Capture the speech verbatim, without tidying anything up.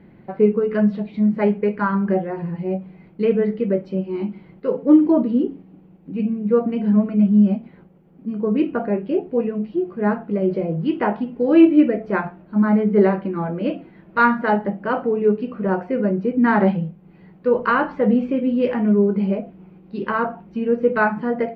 फिर कोई construction site पे काम कर रहा है, लेबर के बच्चे हैं, तो उनको भी जिन जो अपने घरों में नहीं है उनको भी पकड़ के पोलियो की खुराक पिलाई जाएगी, ताकि कोई भी बच्चा हमारे ज़िला किन्नौर में पाँच साल तक का पोलियो की खुराक से वंचित ना रहे। तो आप सभी से भी ये अनुरोध है कि आप जीरो से पाँच साल तक